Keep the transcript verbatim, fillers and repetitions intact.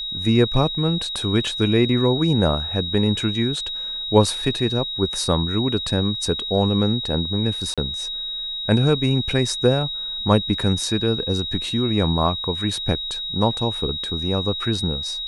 The apartment to which the Lady Rowena had been introduced was fitted up with some rude attempts at ornament and magnificence, and her being placed there might be considered as a peculiar mark of respect not offered to the other prisoners.